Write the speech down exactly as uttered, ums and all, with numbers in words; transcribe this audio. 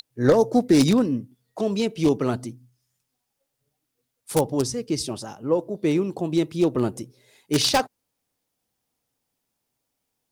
L'on coupe une, combien pieds au planté? Faut poser question ça. L'on coupe une, combien pieds au planté? Et chaque